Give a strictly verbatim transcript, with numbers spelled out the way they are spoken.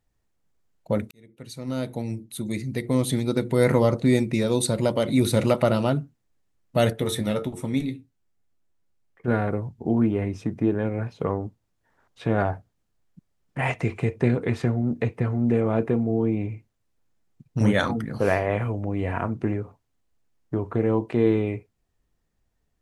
Cualquier persona con suficiente conocimiento te puede robar tu identidad o usarla para, y usarla para mal, para extorsionar a tu familia. Claro, uy, ahí sí tienes razón. O sea, este, es que este, ese es un, este es un debate muy, muy Muy amplio. complejo, muy amplio. Yo creo que,